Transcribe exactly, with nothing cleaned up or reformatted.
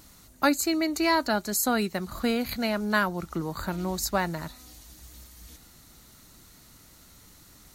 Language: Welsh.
Wyt ti'n mynd i adael dy swydd am chwech neu am nawr gloch ar nos Wener?